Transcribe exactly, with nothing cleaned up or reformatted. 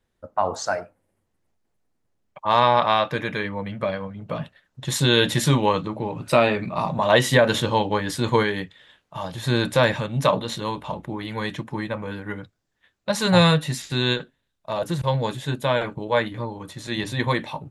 暴晒。啊啊，对对对，我明白，我明白。就是其实我如果在啊马来西亚的时候，我也是会啊，就是在很早的时候跑步，因为就不会那么的热。但是啊，呢，其实啊，自从我就是在国外以后，我其实也是会跑